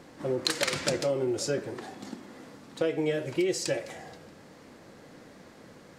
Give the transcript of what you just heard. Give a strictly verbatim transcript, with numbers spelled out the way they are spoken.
and we'll put those back on in a second. Taking out the gear stack.